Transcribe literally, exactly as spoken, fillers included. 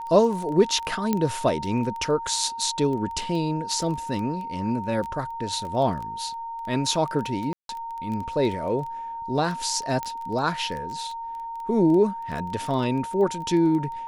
of which kind of fighting the Turks still retain something in their practice of arms. And Socrates, in Plato, laughs at Laches, who had defined fortitude